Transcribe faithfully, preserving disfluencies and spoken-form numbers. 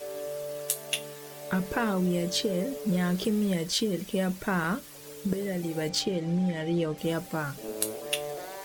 Apa wi achiel nyaki mia achiel gi apar bet alifu achiel mia ariyo gi apar.